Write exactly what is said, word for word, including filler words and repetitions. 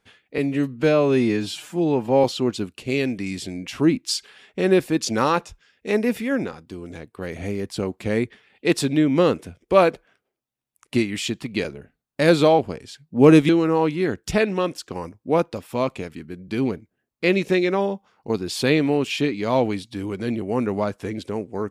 and your belly is full of all sorts of candies and treats. And if it's not, and if you're not doing that great, hey, it's okay. It's a new month, but get your shit together. As always, what have you been doing all year? Ten months gone. What the fuck have you been doing? Anything at all? Or the same old shit you always do, and then you wonder why things don't work